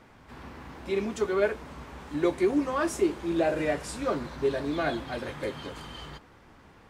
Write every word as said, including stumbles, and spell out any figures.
tiene mucho que ver lo que uno hace y la reacción del animal al respecto.